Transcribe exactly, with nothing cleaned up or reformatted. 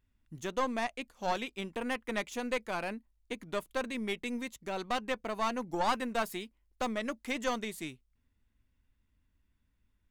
ਜਦੋਂ ਮੈਂ ਇੱਕ ਹੌਲੀ ਇੰਟਰਨੈੱਟ ਕਨੈਕਸ਼ਨ ਦੇ ਕਾਰਨ ਇੱਕ ਦਫ਼ਤਰ ਦੀ ਮੀਟਿੰਗ ਵਿੱਚ ਗੱਲਬਾਤ ਦੇ ਪ੍ਰਵਾਹ ਨੂੰ ਗੁਆ ਦਿੰਦਾ ਸੀ ਤਾਂ ਮੈਨੂੰ ਖਿਝ ਆਉਂਦੀ ਸੀ।